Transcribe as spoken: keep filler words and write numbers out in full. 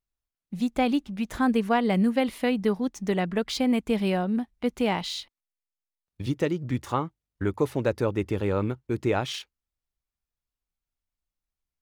Vitalik Buterin dévoile la nouvelle feuille de route de la blockchain Ethereum, E T H. Vitalik Buterin, le cofondateur d'Ethereum, E T H,